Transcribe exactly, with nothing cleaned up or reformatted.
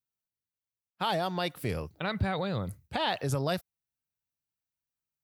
Hi, I'm Mike Field. And I'm Pat Whalen. Pat is a life